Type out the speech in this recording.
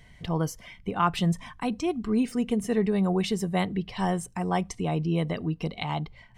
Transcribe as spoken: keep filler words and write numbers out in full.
told us the options. I did briefly consider doing a wishes event because I liked the idea that we could add